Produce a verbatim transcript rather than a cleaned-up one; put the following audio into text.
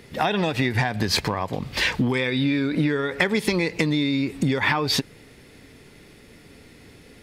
I don't know if you have this problem where you, you're everything in the your house